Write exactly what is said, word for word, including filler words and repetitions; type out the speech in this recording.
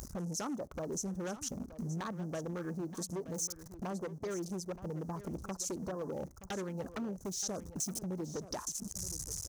from his object by this interruption. Maddened by the murder he had just witnessed, Margaret buried his weapon in the back of the prostrate Delaware, uttering an unearthly shout as he committed the death.